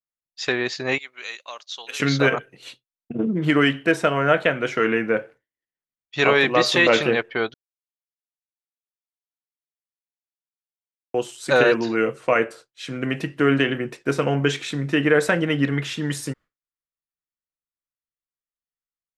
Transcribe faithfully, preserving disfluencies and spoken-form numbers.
Seviyesi ne gibi e artısı oluyor ki sana? Şimdi H Heroic'te sen oynarken de şöyleydi. Heroic'i biz Hatırlarsın şey için belki. yapıyorduk. Boss scale Evet. oluyor fight. Şimdi Mythic'te öyle değil. Mythic'te sen on beş kişi Mythic'e girersen yine yirmi kişiymişsin